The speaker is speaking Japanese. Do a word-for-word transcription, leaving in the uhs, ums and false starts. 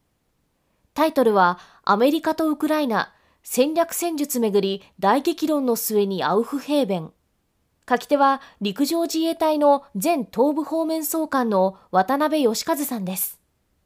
タイトルは、アメリカとウクライナ、戦略戦術めぐり大激論の末にアウフヘーベン。書き手は陸上自衛隊の前東部方面総監の渡辺義和さんです。